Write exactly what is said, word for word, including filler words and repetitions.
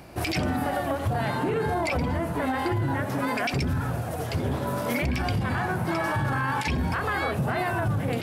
そのコースは ユーフォー を目指した幕になっています。地面の玉の強さは天の岩山の平